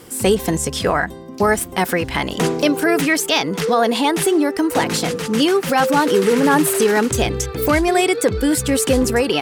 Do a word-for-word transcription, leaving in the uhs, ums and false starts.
safe and secure, worth every penny. Improve your skin while enhancing your complexion. New Revlon Illuminance Serum Tint, formulated to boost your skin's radiance.